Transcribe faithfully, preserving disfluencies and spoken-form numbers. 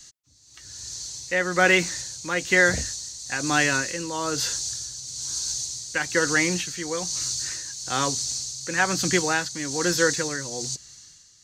Hey everybody, Mike here at my uh, in-laws backyard range, if you will. Uh, been having some people ask me, what is their artillery hold?